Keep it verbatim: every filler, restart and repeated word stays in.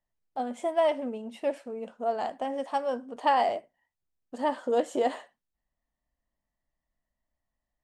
嗯，现在是明确属于荷兰，但是他们不太不太和谐。